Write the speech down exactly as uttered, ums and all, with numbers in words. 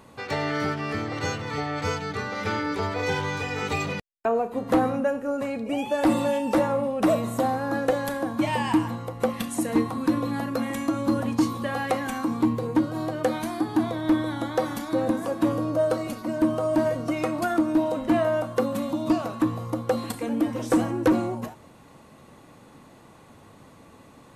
Kalau ku pandang kelip bintang menjauh di sana, yeah. Saya ku dengar melodi cinta yang menggema, terasa kembali gelora jiwa mudaku, karena tersentuh